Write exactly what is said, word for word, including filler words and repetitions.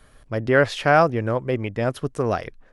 My dearest child, your note made me dance with delight.